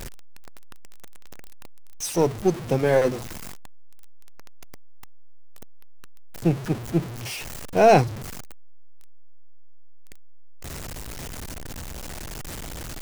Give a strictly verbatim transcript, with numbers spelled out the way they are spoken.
Sua puta merda. Ah.